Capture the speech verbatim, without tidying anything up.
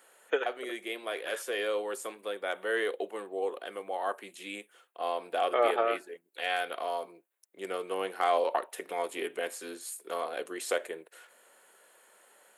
having a game like S A O or something like that, very open world MMORPG, um, that would uh-huh. be amazing. And um, you know, knowing how our technology advances uh, every second.